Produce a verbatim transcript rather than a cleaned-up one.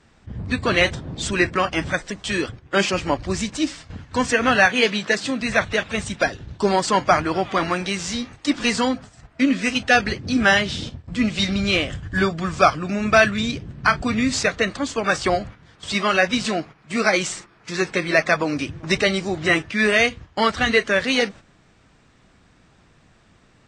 de connaître sous les plans infrastructure un changement positif concernant la réhabilitation des artères principales. Commençons par le rond-point Mwangezi qui présente une véritable image d'une ville minière. Le boulevard Lumumba, lui, a connu certaines transformations suivant la vision du Raïs Joseph Kabila Kabange. Des caniveaux bien curés en train d'être réhabilités